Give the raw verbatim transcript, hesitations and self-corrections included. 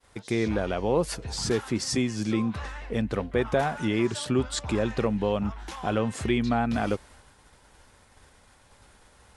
que la, la voz, Sefi Sizzling en trompeta, Yair Slutsky al trombón, Alon Freeman a los